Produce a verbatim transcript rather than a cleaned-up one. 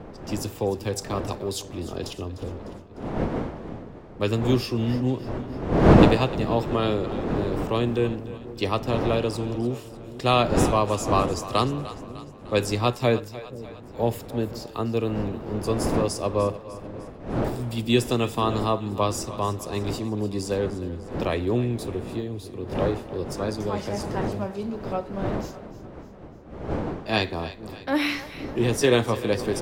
diese Vorurteilskarte ausspielen als Schlampe. Weil dann wirst du nur... Ja, wir hatten ja auch mal eine Freundin, die hat halt leider so einen Ruf. Klar, es war was Wahres dran, weil sie hat halt oft mit anderen und sonst was, aber wie wir es dann erfahren haben, waren es eigentlich immer nur dieselben drei Jungs oder vier Jungs oder drei oder zwei sogar. Ich weiß gar nicht mal, wen du gerade meinst. Ja, egal. Ich erzähle einfach, vielleicht fällt